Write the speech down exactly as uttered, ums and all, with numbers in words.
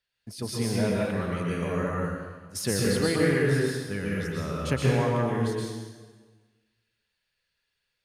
And still seeing that that army. They are the Cerebus Raiders, there's the Check and Walkers,